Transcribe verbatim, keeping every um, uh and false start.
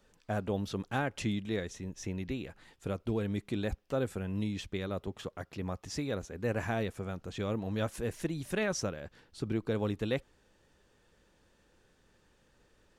är de som är tydliga i sin, sin idé. För att då är det mycket lättare för en ny spelare att också akklimatisera sig. Det är det här jag förväntas göra. Om jag är frifräsare så brukar det vara lite lätt.